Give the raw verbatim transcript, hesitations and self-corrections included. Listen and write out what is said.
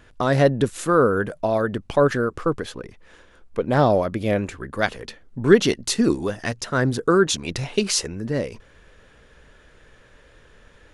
I had deferred our departure purposely, but now I began to regret it. Bridget, too, at times urged me to hasten the day.